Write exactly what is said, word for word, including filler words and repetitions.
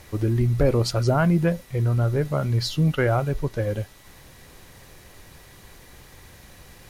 dell'impero sasanide e non aveva nessun reale potere.